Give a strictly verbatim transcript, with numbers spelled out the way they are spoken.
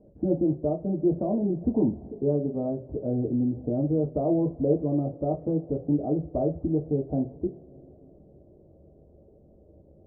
Ja, dem Starten, wir schauen in die Zukunft, eher gesagt, äh, in den Fernseher. Star Wars, Blade Runner, Star Trek, das sind alles Beispiele für Science Fiction.